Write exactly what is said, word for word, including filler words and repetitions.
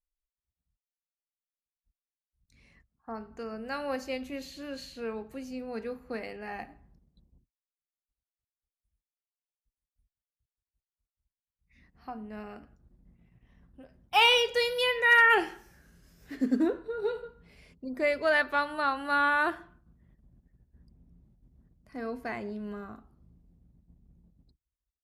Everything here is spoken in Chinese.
好的，那我先去试试，我不行我就回来。好呢。哎，对面呢？你可以过来帮忙吗？他有反应吗？